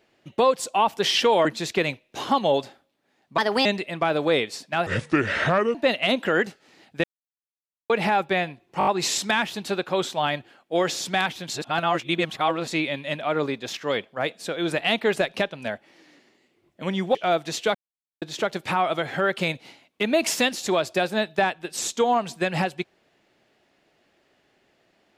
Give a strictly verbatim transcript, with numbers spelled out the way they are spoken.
Boats off the shore just getting pummeled by the wind and by the waves. Now, if they hadn't been anchored, they would have been probably smashed into the coastline or smashed into nine hours and, and utterly destroyed, right? So it was the anchors that kept them there. And when you watch of destruct, the destructive power of a hurricane, it makes sense to us, doesn't it, that the storms then has become